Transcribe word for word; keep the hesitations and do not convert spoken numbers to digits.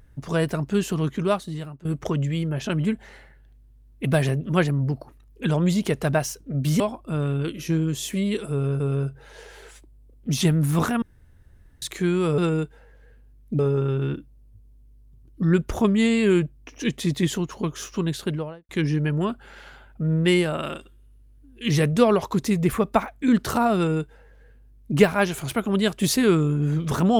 on pourrait être un peu sur le reculoir, se dire un peu produit, machin, bidule. Et ben, j'ad moi, j'aime beaucoup. Leur musique, elle tabasse bien. Heu, je suis, heu, j'aime vraiment parce que, heu heu, le premier, heu, c'était surtout surtout un extrait de leur live que j'aimais moins, mais heu, j'adore leur côté des fois pas ultra, heu, garage, enfin, je sais pas comment dire, tu sais, heu, vraiment